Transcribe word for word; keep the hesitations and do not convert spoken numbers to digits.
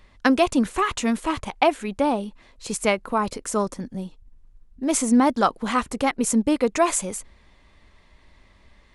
"I'm getting fatter and fatter every day," she said quite exultantly. "Missus Medlock will have to get me some bigger dresses."